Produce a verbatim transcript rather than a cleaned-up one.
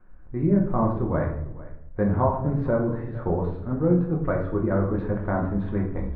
The year passed away. Then Halfman saddled his horse and rode to the place where the ogress had found him sleeping.